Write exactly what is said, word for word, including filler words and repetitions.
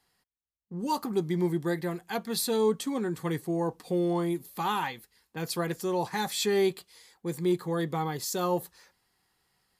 Welcome to B-Movie Breakdown, episode two twenty-four point five. That's right, it's a little half shake with me, Corey, by myself.